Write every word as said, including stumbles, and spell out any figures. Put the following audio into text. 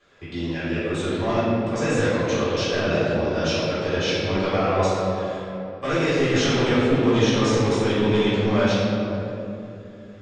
igényelmények között van. Az ezzel kapcsolatos ellentmondásokra keressük majd a választ. A legértékesebb magyar futballista Szoboszlai Dominik ma este